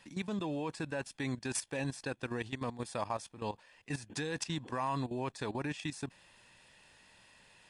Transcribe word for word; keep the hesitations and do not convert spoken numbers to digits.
Even the water that's being dispensed at the Rahima Moosa Hospital is dirty brown water. What is she supposed